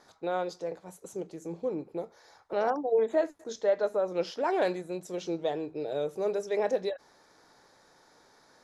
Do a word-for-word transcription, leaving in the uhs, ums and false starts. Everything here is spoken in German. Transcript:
Ne? Und ich denke: „Was ist mit diesem Hund“, ne? Und dann haben wir irgendwie festgestellt, dass da so 'ne Schlange in diesen Zwischenwänden ist, ne? Und deswegen hat er die